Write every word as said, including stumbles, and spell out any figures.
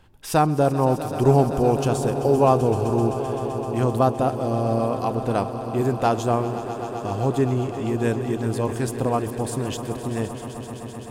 Sam Darnold v druhom polčase ovládol hru, jeho dva, ta, uh, alebo teda jeden touchdown, uh, hodený, jeden, jeden zorchestrovaný v poslednej štvrtine.